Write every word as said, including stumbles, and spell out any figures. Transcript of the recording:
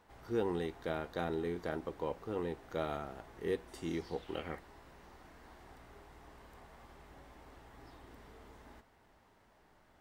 เครื่องนาฬิกาการหรือการประกอบเครื่องนาฬิกา เอส ที หก นะครับ